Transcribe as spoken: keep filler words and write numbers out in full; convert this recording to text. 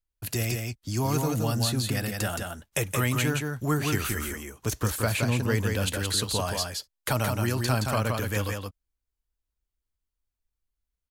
Day, you're, you're the, the ones, ones who get, who get it done. done. At, At Grainger, Grainger, we're, we're here for you. you. With professional grade industrial, industrial supplies. supplies. Count on, on real-time product, product availability.